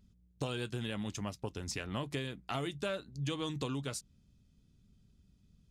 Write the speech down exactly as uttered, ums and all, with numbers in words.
todavía tendría mucho más potencial, ¿no? Que ahorita yo veo un Toluca